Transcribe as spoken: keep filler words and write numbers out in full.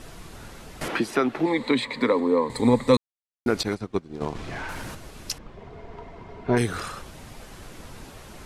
비싼 폭립도 시키더라고요. 돈 없다고 날 제가 샀거든요. 아이고.